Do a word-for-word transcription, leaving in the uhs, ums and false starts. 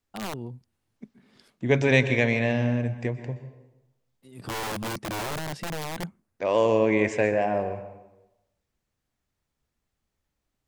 Oh, ¿Y cuánto tenías que caminar en tiempo? y como veinte horas, así, ahora. Oh, qué sagrado.